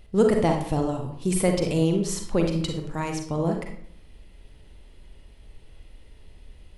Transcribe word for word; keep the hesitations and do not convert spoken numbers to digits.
"Look at that fellow," he said to Ames, pointing to the prize bullock.